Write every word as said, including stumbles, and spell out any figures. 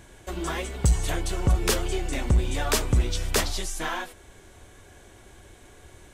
Might turn to a million, then we all rich. That's just how